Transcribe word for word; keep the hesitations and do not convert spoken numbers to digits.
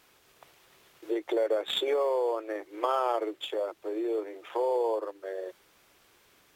declaraciones, marchas, pedidos de informe,